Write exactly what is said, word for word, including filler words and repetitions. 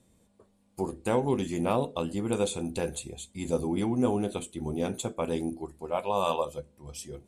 Porteu l'original al llibre de sentències i deduïu-ne una testimoniança per a incorporar-la a les actuacions.